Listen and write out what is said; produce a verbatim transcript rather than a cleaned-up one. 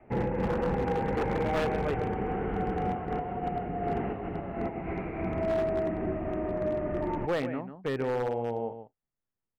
Bueno, pero